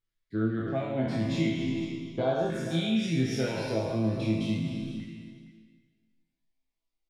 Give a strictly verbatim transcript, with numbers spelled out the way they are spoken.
You're, you're probably went too cheap. Guys, it's easy to sell stuff when we're too cheap.